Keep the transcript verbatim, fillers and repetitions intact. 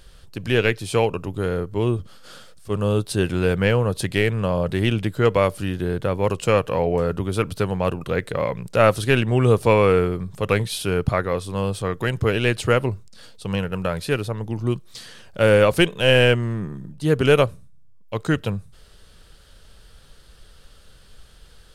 det bliver rigtig sjovt, og du kan både få noget til maven og til ganen, og det hele, det kører bare, fordi det, der er vådt og tørt, og øh, du kan selv bestemme, hvor meget du vil drikke, og der er forskellige muligheder for, øh, for drinkspakker og sådan noget, så gå ind på L A Travel, som er en af dem, der arrangerer det sammen med Guld Klud, øh, og find øh, de her billetter, og køb dem.